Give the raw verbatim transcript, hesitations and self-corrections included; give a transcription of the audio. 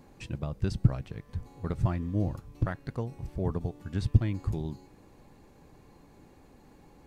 about this project, or to find more practical, affordable, or just plain cool